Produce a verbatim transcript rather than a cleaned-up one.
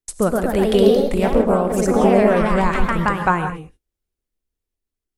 Look, but they gave the upper world was a glare of wrath and defiance.